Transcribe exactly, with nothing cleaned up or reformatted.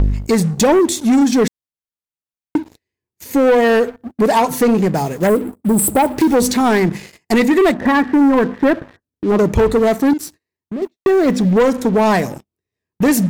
is don't use your for without thinking about it, right? Respect people's time. And if you're going to cash in your chip, another poker reference, make sure it's worthwhile. This